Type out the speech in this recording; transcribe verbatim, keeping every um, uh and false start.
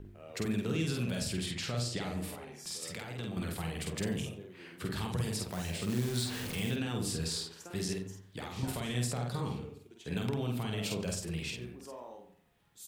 Join the millions of investors who trust Yahoo Finance to guide them on their financial journey. For comprehensive financial news and analysis, visit yahoo finance dot com, the number one financial destination.